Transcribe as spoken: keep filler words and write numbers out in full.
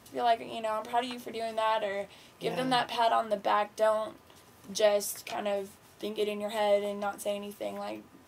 to be like, you know, I'm proud of you for doing that, or give yeah. them that pat on the back. Don't just kind of think it in your head and not say anything. Like,